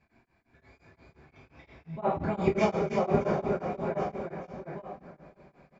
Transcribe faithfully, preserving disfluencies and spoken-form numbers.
Бабка, бабка, бабка.